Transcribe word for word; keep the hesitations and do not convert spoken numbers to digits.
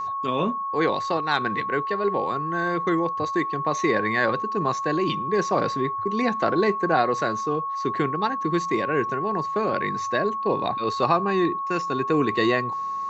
Ja. Och jag sa, nej men det brukar väl vara en sju åtta stycken passeringar. Jag vet inte hur man ställer in det, sa jag. Så vi letade lite där och sen så, så kunde man inte justera det utan det var något förinställt då va. Och så har man ju testat lite olika gäng